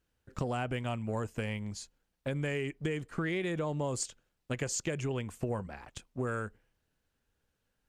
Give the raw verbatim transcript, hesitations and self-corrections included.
collabing on more things, and they they've created almost like a scheduling format where